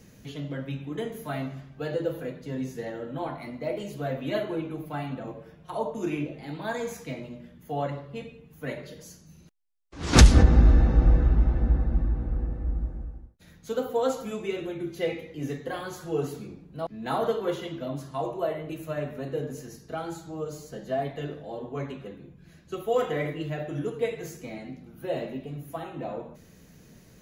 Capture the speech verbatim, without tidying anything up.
but we couldn't find whether the fracture is there or not, and that is why we are going to find out how to read M R I scanning for hip fractures. So the first view we are going to check is a transverse view. Now, now the question comes how to identify whether this is transverse, sagittal or vertical view. So for that we have to look at the scan where we can find out